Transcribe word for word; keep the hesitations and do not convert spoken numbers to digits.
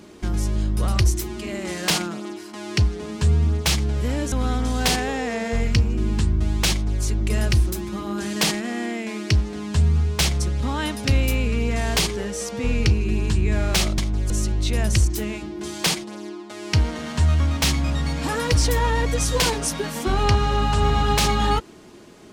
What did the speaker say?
Walks to get off. There's one way to get from point A to point B at the speed you're suggesting. I tried this once before.